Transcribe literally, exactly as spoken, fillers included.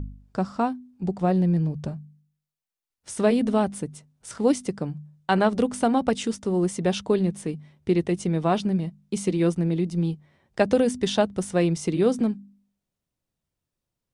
Каха, буквально минута. В свои двадцать, с хвостиком, она вдруг сама почувствовала себя школьницей перед этими важными и серьезными людьми, которые спешат по своим серьезным